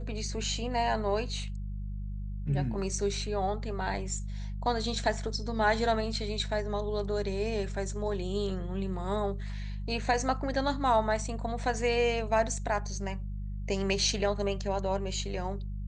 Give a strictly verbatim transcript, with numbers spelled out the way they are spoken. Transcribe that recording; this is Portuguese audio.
pedir sushi, né, à noite. Já Hum. comi sushi ontem, mas quando a gente faz frutos do mar, geralmente a gente faz uma lula dorê, faz um molhinho, um limão e faz uma comida normal, mas tem como fazer vários pratos, né? Tem mexilhão também, que eu adoro mexilhão.